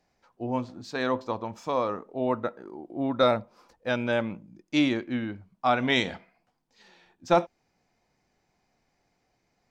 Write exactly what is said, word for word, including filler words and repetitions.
Och hon säger också att de förordar en E U-armé. Så att